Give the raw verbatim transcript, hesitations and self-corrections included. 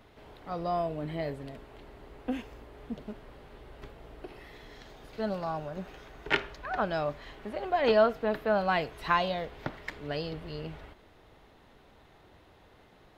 A long one, hasn't it? It's been a long one. I don't know. Has anybody else been feeling like tired, lazy?